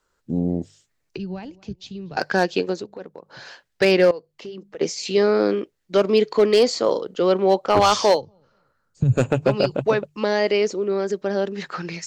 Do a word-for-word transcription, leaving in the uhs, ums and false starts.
Uf, igual, qué chimba, cada quien con su cuerpo. Pero qué impresión dormir con eso. Yo duermo boca ush. abajo. Como hijo de madres uno hace para dormir con eso.